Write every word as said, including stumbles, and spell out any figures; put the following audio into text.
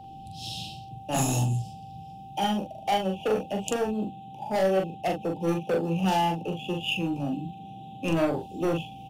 Um, and and a certain, a certain part of, of the grief that we have is just human. You know, there's